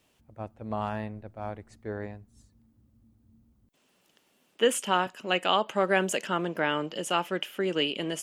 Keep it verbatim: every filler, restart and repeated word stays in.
about the mind, about experience. This talk, like all programs at Common Ground, is offered freely in this